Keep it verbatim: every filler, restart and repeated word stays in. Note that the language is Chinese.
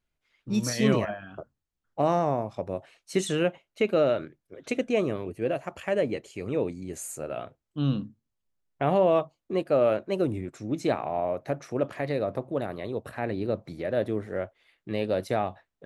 一没七年。有哎。哦，好吧，其实这个这个电影，我觉得他拍的也挺有意思的。嗯然后那个那个女主角，她除了拍这个，她过两年又拍了一个别的，就是那个叫